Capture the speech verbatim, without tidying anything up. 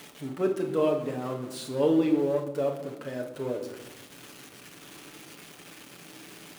He put the dog down and slowly walked up the path towards it.